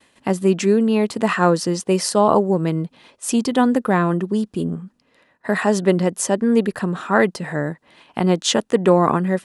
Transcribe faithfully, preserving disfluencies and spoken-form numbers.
As they drew near to the houses, they saw a woman seated on the ground weeping. Her husband had suddenly become hard to her and had shut the door on her